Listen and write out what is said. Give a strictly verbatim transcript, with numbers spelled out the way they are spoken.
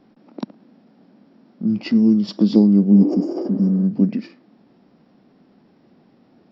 ничего не сказал не вынесу если не будешь